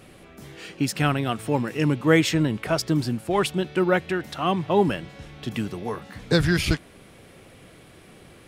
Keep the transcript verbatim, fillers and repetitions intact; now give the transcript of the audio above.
He's counting on former Immigration and Customs Enforcement Director Tom Homan to do the work. If you're